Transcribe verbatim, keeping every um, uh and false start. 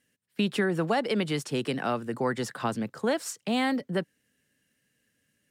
feature the web images taken of the gorgeous cosmic cliffs and the